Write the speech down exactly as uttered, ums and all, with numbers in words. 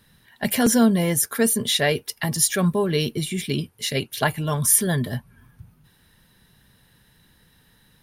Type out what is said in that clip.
A calzone is crescent-shaped and a stromboli is usually shaped like a long cylinder.